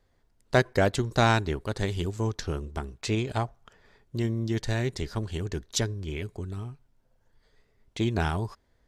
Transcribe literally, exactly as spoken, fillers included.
Tất cả chúng ta đều có thể hiểu vô thường bằng trí óc, nhưng như thế thì không hiểu được chân nghĩa của nó. Trí não